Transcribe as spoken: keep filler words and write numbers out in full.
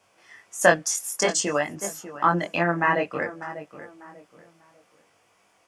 substituents on the aromatic group.